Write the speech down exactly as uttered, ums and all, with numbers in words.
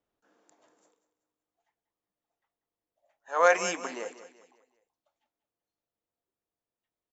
Говори, блядь.